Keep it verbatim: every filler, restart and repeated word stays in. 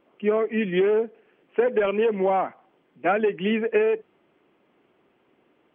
qui ont eu lieu ces derniers mois dans l'Église et